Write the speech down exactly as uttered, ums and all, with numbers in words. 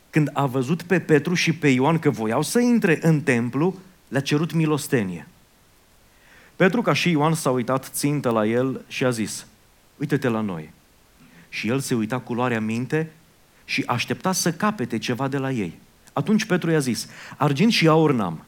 când a văzut pe Petru și pe Ioan că voiau să intre în templu, le-a cerut milostenie. Petru, ca și Ioan, s-a uitat țintă la el și a zis: uite-te la noi. Și el se uita cu luarea minte și aștepta să capete ceva de la ei. Atunci Petru i-a zis: argint și aur n-am,